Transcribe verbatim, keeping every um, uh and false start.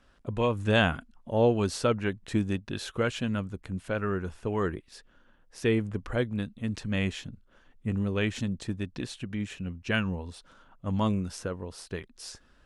Above that, all was subject to the discretion of the Confederate authorities, save the pregnant intimation in relation to the distribution of generals among the several states.